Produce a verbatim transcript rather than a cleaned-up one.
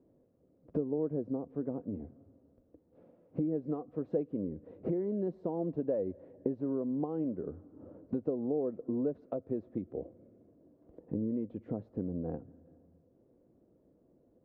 The Lord has not forgotten you. He has not forsaken you. Hearing this psalm today is a reminder that the Lord lifts up His people. And you need to trust Him in that.